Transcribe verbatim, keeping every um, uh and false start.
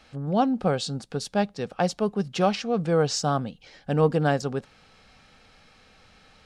one person's perspective. I spoke with Joshua Virasamy, an organizer with